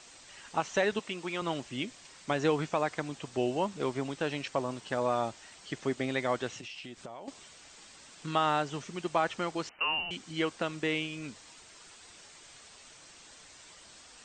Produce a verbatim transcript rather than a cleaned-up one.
A série do Pinguim eu não vi, mas eu ouvi falar que é muito boa. Eu ouvi muita gente falando que ela que foi bem legal de assistir e tal. Mas o filme do Batman eu gostei e eu também